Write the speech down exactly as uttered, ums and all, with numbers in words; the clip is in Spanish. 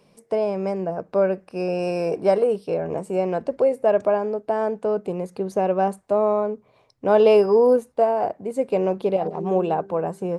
tremenda, porque ya le dijeron así de no te puedes estar parando tanto, tienes que usar bastón, no le gusta, dice que no quiere a la mula, por así